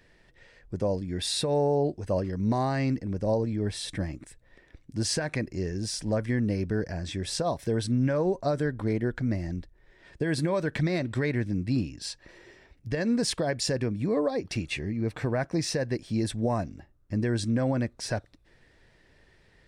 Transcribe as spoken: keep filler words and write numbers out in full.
with all your soul, with all your mind, and with all your strength. The second is love your neighbor as yourself. There is no other greater command. There is no other command greater than these. Then the scribe said to him, you are right, teacher. You have correctly said that he is one, and there is no one except